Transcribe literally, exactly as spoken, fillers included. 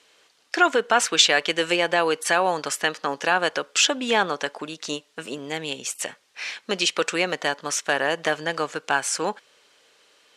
Krowy pasły się, a kiedy wyjadały całą dostępną trawę, to przebijano te kuliki w inne miejsce. My dziś poczujemy tę atmosferę dawnego wypasu